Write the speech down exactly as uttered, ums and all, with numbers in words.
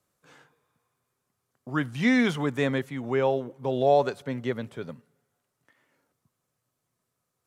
reviews with them, if you will, the law that's been given to them.